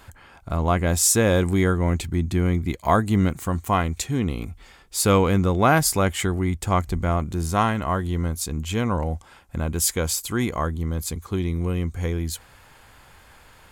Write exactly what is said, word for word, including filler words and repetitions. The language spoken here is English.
Uh, like I said, we are going to be doing the argument from fine-tuning. So in the last lecture, we talked about design arguments in general, and I discussed three arguments, including William Paley's